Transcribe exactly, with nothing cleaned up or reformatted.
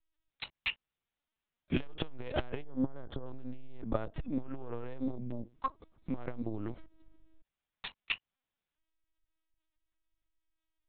Lew tonge ariyo maratong nie bath moluorore mobuk marambulu.